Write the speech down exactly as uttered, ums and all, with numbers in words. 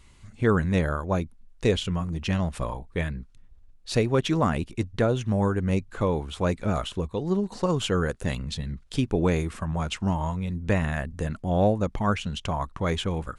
here and there, like this among the gentlefolk, and say what you like, it does more to make coves like us look a little closer at things and keep away from what's wrong and bad than all the parsons talk twice over.